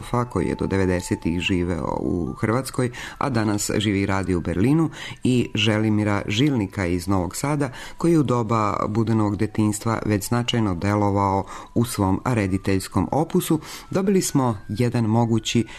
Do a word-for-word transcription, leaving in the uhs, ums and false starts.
koji je do devedesetih živeo u Hrvatskoj, a danas živi i radi u Berlinu, i Želimira Žilnika iz Novog Sada, koji u doba Budanovog detinjstva već značajno delovao u svom rediteljskom opusu. Dobili smo jedan mogući